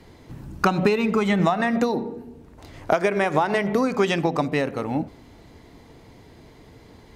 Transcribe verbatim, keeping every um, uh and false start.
comparing equation one and to, अगर मैं one and two equation को कंपेयर करूं